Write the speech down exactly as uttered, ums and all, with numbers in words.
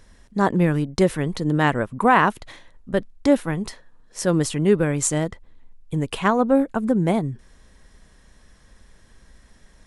Not merely different in the matter of graft, but different, so Mister Newberry said, in the caliber of the men.